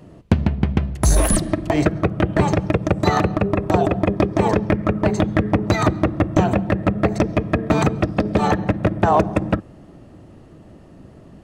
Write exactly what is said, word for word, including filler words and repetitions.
Out.